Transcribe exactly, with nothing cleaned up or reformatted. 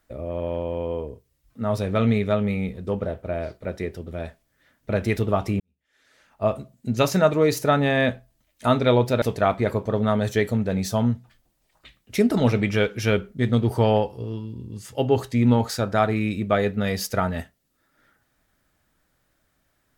uh, naozaj veľmi, veľmi dobré pre, pre, tieto, dve, pre tieto dva týmy. Uh, zase na druhej strane Andre Lotterer to trápi, ako porovnáme s Jakeom Dennisom. Čím to môže byť, že, že jednoducho v oboch tímoch sa darí iba jednej strane?